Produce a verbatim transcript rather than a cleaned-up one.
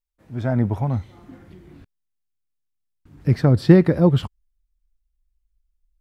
We zijn hier begonnen. Ik zou het zeker elke school